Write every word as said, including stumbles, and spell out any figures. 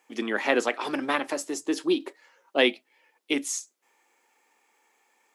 in your head is like, oh, I'm going to manifest this this week. Like it's,